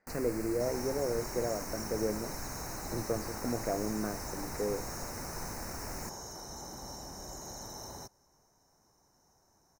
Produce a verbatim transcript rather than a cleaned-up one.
mucha alegría y yo la verdad es que era bastante bueno, entonces como que aún más, como que